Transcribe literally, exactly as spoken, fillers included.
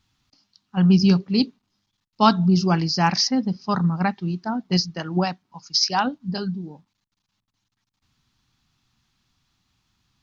El videoclip pot visualitzar-se de forma gratuïta des del web oficial del duo.